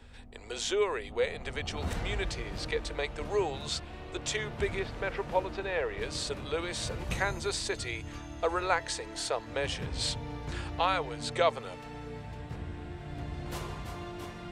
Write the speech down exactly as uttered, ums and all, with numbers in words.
In Missouri, where individual communities get to make the rules, the two biggest metropolitan areas, Saint Louis and Kansas City, are relaxing some measures. Iowa's Governor